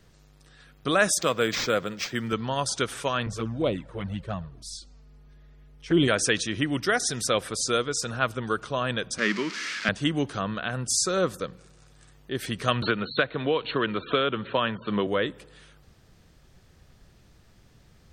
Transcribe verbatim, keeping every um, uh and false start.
Blessed are those servants whom the master finds awake when he comes. Truly I say to you, he will dress himself for service and have them recline at table, and he will come and serve them. If he comes in the second watch or in the third and finds them awake,